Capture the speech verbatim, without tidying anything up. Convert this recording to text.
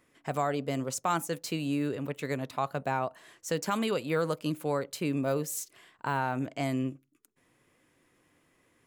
have already been responsive to you and what you're going to talk about. So tell me what you're looking forward to most, um, and